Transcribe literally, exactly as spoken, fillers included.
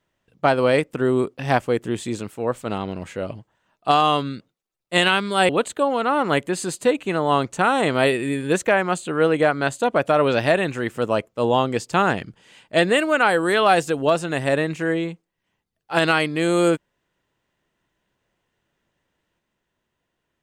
by the way, through halfway through season four. Phenomenal show. Um, and I'm like, what's going on? Like, this is taking a long time. I This guy must have really got messed up. I thought it was a head injury for, like, the longest time. And then when I realized it wasn't a head injury, and I knew